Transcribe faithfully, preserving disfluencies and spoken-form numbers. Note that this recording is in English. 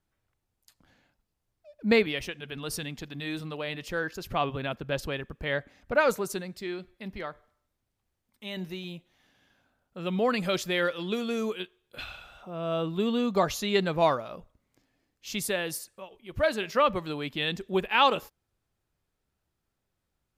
maybe I shouldn't have been listening to the news on the way into church. That's probably not the best way to prepare. But I was listening to N P R. And the the morning host there, Lulu uh, Lulu Garcia Navarro, she says, oh, you President Trump over the weekend, without a